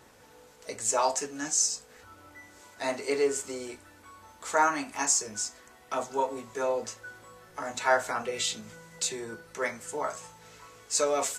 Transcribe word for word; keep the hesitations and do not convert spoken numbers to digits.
exaltedness, and it is the crowning essence of what we build our entire foundation to bring forth. So if